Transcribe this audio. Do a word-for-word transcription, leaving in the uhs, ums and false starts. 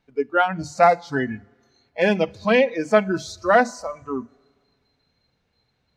The ground is saturated. And then the plant is under stress, under